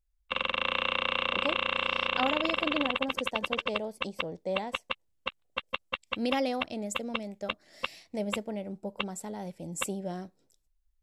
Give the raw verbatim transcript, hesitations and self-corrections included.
¿Ok? Ahora voy a continuar con los que están solteros y solteras. Mira, Leo, en este momento debes de poner un poco más a la defensiva.